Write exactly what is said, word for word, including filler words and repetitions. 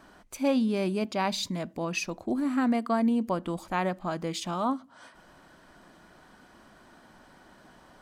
طی یه جشن با شکوه همگانی با دختر پادشاه